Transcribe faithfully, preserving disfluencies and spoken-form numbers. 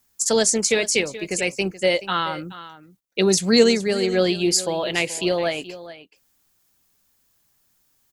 to listen to it too, because I think that um, it was really, really, really useful. And I feel like